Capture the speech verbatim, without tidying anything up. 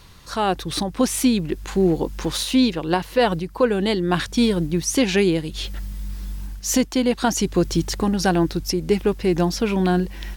Tout sont possibles pour poursuivre l'affaire du colonel martyr du C G R I. C'était les principaux titres que nous allons tout de suite développer dans ce journal